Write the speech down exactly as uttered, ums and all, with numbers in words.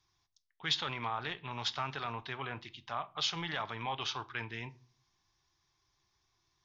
Questo animale, nonostante la notevole antichità, assomigliava in modo sorprendente